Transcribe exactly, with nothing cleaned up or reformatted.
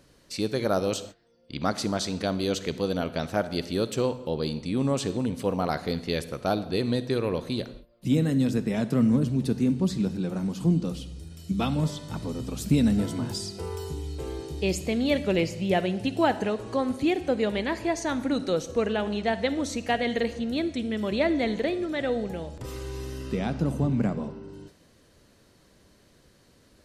siete grados y máximas sin cambios que pueden alcanzar dieciocho o veintiuno según informa la Agencia Estatal de Meteorología. cien años de teatro no es mucho tiempo si lo celebramos juntos. Vamos a por otros cien años más. Este miércoles día veinticuatro, concierto de homenaje a San Frutos por la Unidad de Música del Regimiento Inmemorial del Rey número uno. Teatro Juan Bravo.